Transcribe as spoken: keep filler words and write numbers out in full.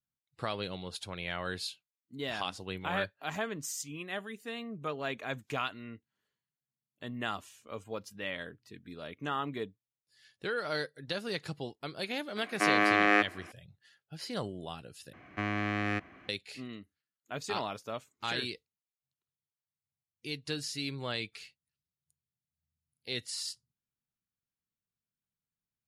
probably almost twenty hours. Yeah. Possibly more. I, I haven't seen everything, but like I've gotten enough of what's there to be like, no, I'm good. There are definitely a couple. I'm like, I have, I'm not going to say I've seen everything. I've seen a lot of things. Like, mm. I've seen uh, a lot of stuff. Sure. I, it does seem like it's